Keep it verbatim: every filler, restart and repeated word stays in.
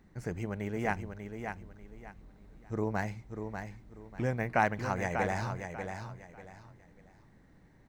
หนังสือพิมพ์วันนี้หรือยังพิมพ์วันนี้หรือยังรู้ไหมรู้ไหมเรื่องนั้นกลายเป็นข่าวใหญ่ไปแล้วใหญ่ไปแล้ว